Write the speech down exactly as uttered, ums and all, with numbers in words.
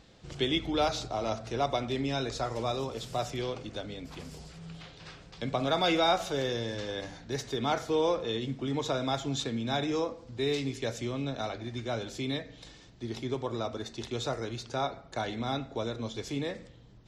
películas a las que la pandemia les ha robado espacio y también tiempo. En Panorama I V A F eh, de este marzo eh, incluimos además un seminario de iniciación a la crítica del cine dirigido por la prestigiosa revista Caimán Cuadernos de Cine,